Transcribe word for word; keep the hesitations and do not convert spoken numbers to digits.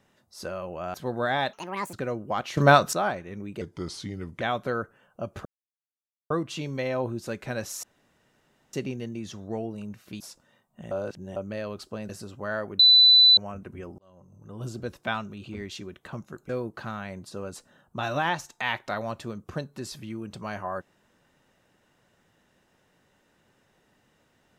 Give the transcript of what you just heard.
So uh, that's where we're at. Everyone else is going to watch from outside. And we get the scene of Gauther approaching Mael, who's like kind of sitting in these rolling feet. And uh, Mael explained, this is where I would I wanted to be alone. When Elizabeth found me here, she would comfort me, so kind. So as my last act, I want to imprint this view into my heart.